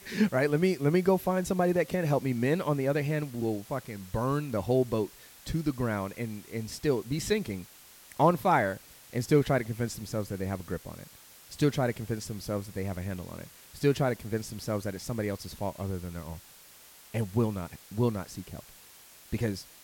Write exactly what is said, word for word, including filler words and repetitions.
Right? Let me let me go find somebody that can help me. Men, on the other hand, will fucking burn the whole boat to the ground and, and still be sinking on fire and still try to convince themselves that they have a grip on it. Still try to convince themselves that they have a handle on it. Still try to convince themselves that it's somebody else's fault other than their own. And will not will not seek help. Because